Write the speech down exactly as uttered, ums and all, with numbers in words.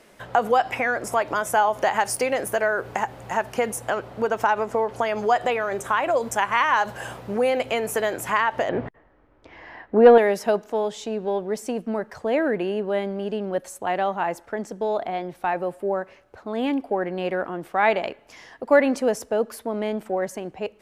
of what parents like myself that have students that are have kids with a five oh four plan, what they are entitled to have when incidents happen. Wheeler is hopeful she will receive more clarity when meeting with Slidell High's principal and five oh four plan coordinator on Friday. According to a spokeswoman for Saint